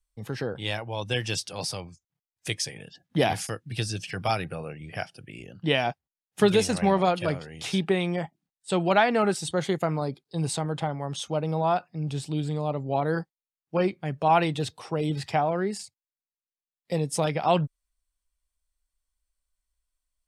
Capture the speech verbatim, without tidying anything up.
for sure. Yeah, well, they're just also fixated. Yeah, for, because if you're a bodybuilder, you have to be in. Yeah, for this, it's more about like keeping. So what I notice, especially if I'm like in the summertime where I'm sweating a lot and just losing a lot of water weight, my body just craves calories, and it's like I'll